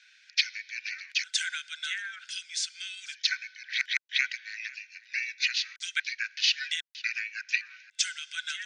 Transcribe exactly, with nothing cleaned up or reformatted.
Turn up another one, pull me some more. Turn up another